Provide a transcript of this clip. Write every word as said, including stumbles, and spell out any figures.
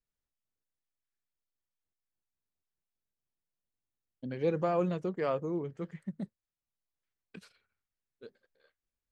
من غير بقى قلنا طوكيو على طول طوكيو.